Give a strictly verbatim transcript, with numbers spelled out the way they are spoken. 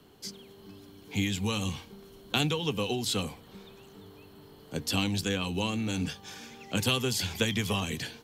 He is well. And Oliver also. At times they are one, and at others they divide.